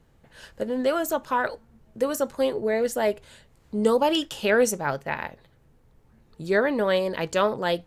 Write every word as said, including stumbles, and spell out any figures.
But then there was a part, there was a point where it was like, nobody cares about that. You're annoying. I don't like